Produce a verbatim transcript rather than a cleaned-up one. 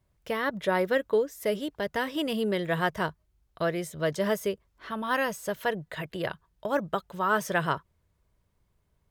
Cab driver को सही पता ही नहीं मिल रहा था और इस वजह से हमारा सफर घटिया और बकवास रहा।